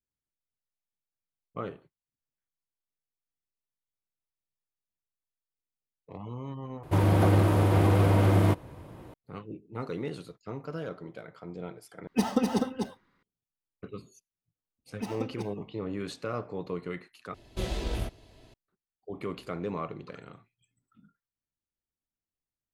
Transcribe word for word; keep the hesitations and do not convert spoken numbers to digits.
はい。ああ、なるなんかイメージだと短科大学みたいな感じなんですかね。あと専門機能機能を有した高等教育機関、公共機関でもあるみたいな。